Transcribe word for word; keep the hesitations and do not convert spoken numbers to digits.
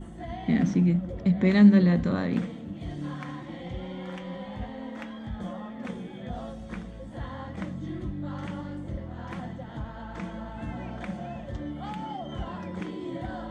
Así que esperándola todavía.